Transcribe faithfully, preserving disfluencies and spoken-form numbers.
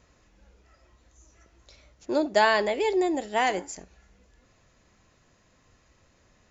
ну да наверное нравится